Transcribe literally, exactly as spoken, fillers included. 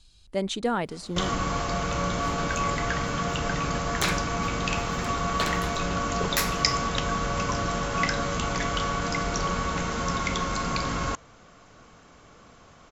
Then she died, as you know.